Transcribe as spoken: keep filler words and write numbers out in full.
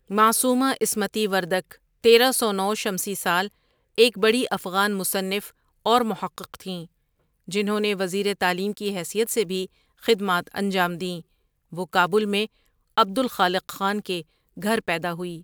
معصومہ عصمتی وردک تیرہ سو نو شمسی سال ایک بڑی افغان مصنف اور محقق تھیں جنہوں نے وزیر تعلیم کی حیثیت سے بھی خدمات انجام دیں وہ کابل میں عبدالخالق خان کے گھر پیدا ہوئی ۔